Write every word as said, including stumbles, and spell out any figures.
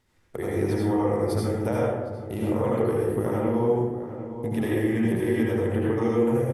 Pues por esa amistad y no, lo que fue algo increíble, increíble. También recuerdo una